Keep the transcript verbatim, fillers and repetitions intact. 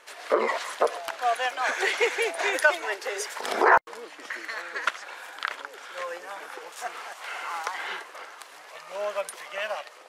Well, they're not. The government is. More them together.